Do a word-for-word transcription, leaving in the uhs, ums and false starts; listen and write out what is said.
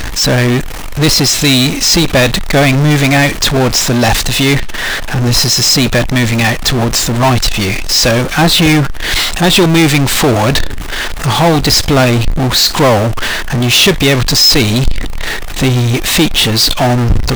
So this is the seabed going moving out towards the left of you, and this is the seabed moving out towards the right of you. So as you as you're moving forward, the whole display will scroll, and you should be able to see the features on the